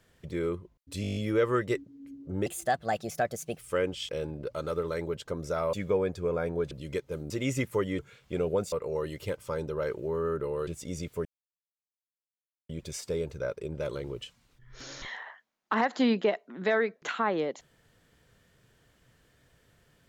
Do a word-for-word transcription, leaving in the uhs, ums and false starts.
do. Do you ever get mixed up, like you start to speak French and another language comes out? You go into a language, you get them. Is it easy for you, you know, once, or you can't find the right word, or it's easy for you to stay into that, in that language? I have to get very tired.